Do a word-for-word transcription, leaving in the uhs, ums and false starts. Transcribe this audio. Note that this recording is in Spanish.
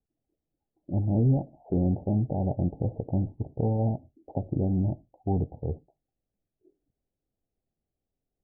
En ella se enfrenta a la empresa constructora brasileña Odebrecht.